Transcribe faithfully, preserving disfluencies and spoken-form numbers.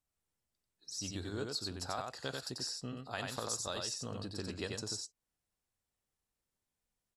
Sie gehört zu den tatkräftigsten, einfallsreichsten und intelligentesten